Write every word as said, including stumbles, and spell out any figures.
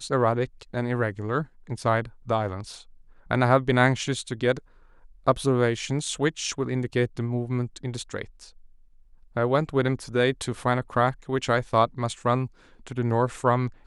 erratic and irregular inside the islands, and I have been anxious to get observations which will indicate the movement in the strait. I went with him today to find a crack which I thought must run to the north from